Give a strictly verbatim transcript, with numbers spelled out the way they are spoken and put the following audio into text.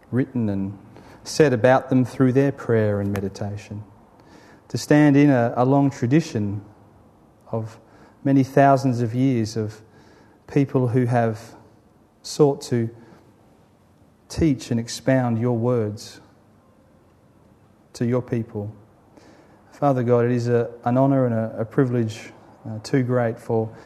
written and said about them through their prayer and meditation, to stand in a, a long tradition of many thousands of years of people who have sought to teach and expound your words to your people. Father God, it is a, an honour and a, a privilege uh, too great for